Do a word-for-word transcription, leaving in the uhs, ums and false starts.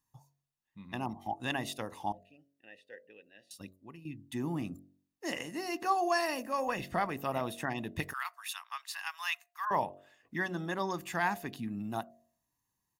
Mm-hmm. And I'm then I start honking and I start doing this. Like, what are you doing? Hey, hey, go away, go away. She probably thought I was trying to pick her up or something. I'm, I'm like, girl, you're in the middle of traffic, you nut.